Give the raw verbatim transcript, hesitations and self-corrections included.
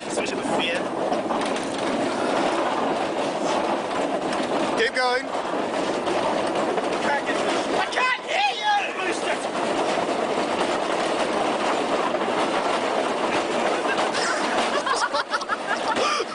Switch up a fear. Keep going. I can't hear you! Boost it!